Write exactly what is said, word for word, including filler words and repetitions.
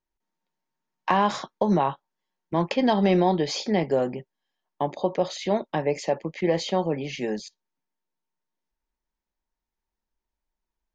Har Homa manque énormément de synagogues, en proportion avec sa population religieuse.